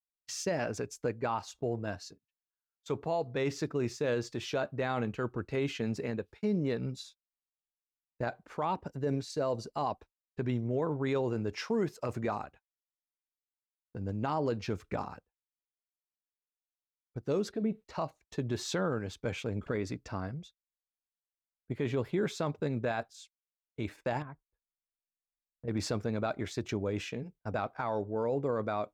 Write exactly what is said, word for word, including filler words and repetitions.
says. It's the gospel message. So Paul basically says to shut down interpretations and opinions that prop themselves up to be more real than the truth of God, than the knowledge of God. But those can be tough to discern, especially in crazy times, because you'll hear something that's a fact, maybe something about your situation, about our world, or about